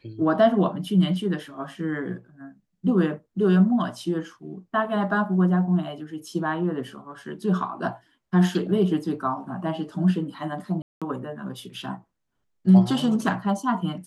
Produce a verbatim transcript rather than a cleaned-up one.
我但是我们去年去的时候是嗯六月六月末七月初，大概班夫国家公园也就是七八月的时候是最好的，它水位是最高的，但是同时你还能看见周围的那个雪山。嗯，这是你想看夏天